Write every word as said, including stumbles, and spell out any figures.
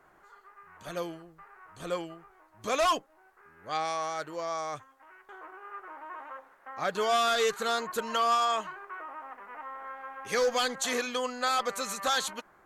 በለው በለው በለው አድዋ አድዋ የትናንትናዋ ይሄው ባንቺ ህልውና በትዝታሽ